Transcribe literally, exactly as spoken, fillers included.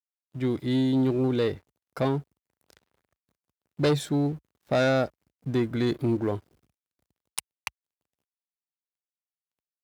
Ju i nyugu le kan besu fa degle ngluang.